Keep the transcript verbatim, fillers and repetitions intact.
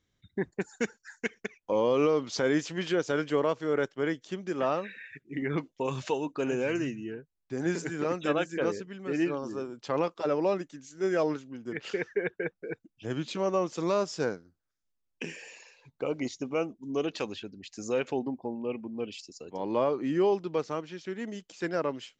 Oğlum sen hiç mi co- senin coğrafya öğretmeni kimdi lan? Yok, Pa- Pamukkale neredeydi ya? Denizli lan, Denizli Çanakkale. nasıl bilmezsin Denizli. anasını? Çanakkale ulan, ikincisini de yanlış bildin. Ne biçim adamsın lan sen? Kanka işte ben bunlara çalışıyordum işte. Zayıf olduğum konular bunlar işte zaten. Vallahi iyi oldu, ben sana bir şey söyleyeyim mi? İyi ki seni aramış.